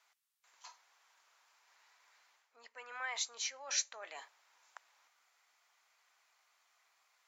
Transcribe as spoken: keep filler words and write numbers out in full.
Не понимаешь ничего, что ли?